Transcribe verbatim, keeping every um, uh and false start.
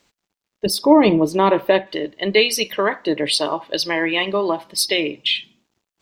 The scoring was not affected, and Daisy corrected herself as Mariango left the stage.